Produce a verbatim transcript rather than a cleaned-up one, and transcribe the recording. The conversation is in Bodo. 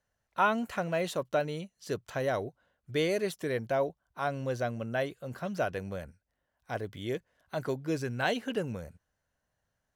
आं थांनाय सप्तानि जोबथायाव बे रेस्टुरेन्टाव आं मोजां मोननाय ओंखाम जादोंमोन आरो बेयो आंखौ गोजोन्नाय होदोंमोन।